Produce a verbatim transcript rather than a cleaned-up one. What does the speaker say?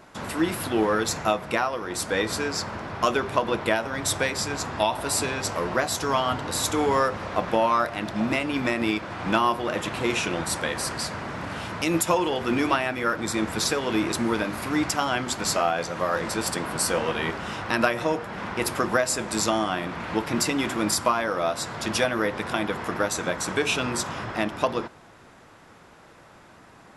Three floors of gallery spaces, other public gathering spaces, offices, a restaurant, a store, a bar, and many, many novel educational spaces. In total, the new Miami Art Museum facility is more than three times the size of our existing facility, and I hope its progressive design will continue to inspire us to generate the kind of progressive exhibitions and public